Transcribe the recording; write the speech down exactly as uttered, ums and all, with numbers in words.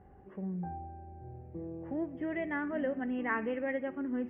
খুব জোরে না হলেও মানে এর আগের বারে যখন হয়েছিল